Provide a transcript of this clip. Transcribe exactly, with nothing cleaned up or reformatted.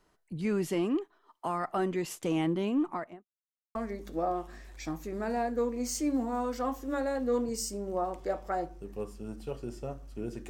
using our understanding, our toi, j'en suis malade, oh, les six mois, j'en suis malade, oh, les six mois, puis après. C'est pas sûr, c'est ça? Parce que là, c'est